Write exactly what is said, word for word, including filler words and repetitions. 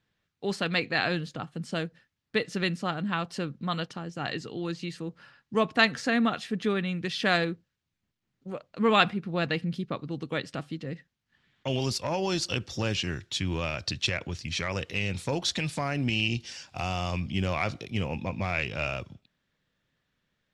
also make their own stuff. And so bits of insight on how to monetize that is always useful. Rob, thanks so much for joining the show. R- remind people where they can keep up with all the great stuff you do. Oh, well, it's always a pleasure to uh, to chat with you, Charlotte. And folks can find me, um, you know, I've, you know, my, my uh,